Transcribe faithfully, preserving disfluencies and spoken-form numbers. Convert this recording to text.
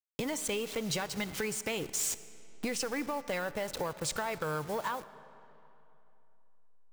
in a safe and judgment-free space. Your cerebral therapist or prescriber will out